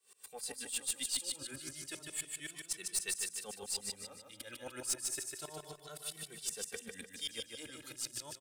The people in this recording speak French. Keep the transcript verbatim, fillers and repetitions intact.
Français de science-fiction, le visiteur du futur, c'est le sept septembre au cinéma. Également le sept septembre, un film qui s'appelle Le Tigre et le Président.